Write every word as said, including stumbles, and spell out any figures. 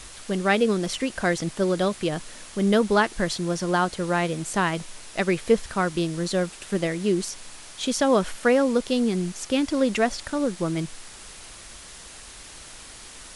When riding on the streetcars in Philadelphia, when no black person was allowed to ride inside, every fifth car being reserved for their use, she saw a frail-looking and scantily dressed colored woman.